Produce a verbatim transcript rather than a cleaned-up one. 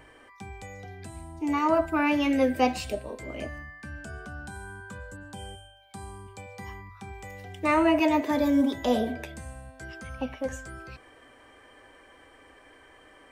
Now we're pouring in the vegetable oil. Now we're gonna put in the egg.